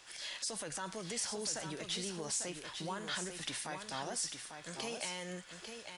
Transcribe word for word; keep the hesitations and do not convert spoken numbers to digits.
So for example, this whole set you actually will save one hundred fifty-five dollars. Okay, and